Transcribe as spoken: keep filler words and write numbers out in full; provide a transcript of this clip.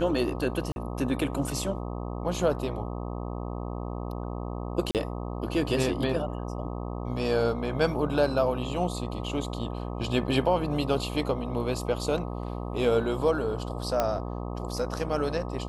mais toi, t'es, t'es de quelle confession? Moi, je suis athée, moi. Ok, ok, ok, Mais, c'est mais, hyper intéressant. mais, euh, mais même au-delà de la religion, c'est quelque chose qui... Je n'ai j'ai pas envie de m'identifier comme une mauvaise personne. Et euh, le vol, euh, je trouve ça, je trouve ça très malhonnête et je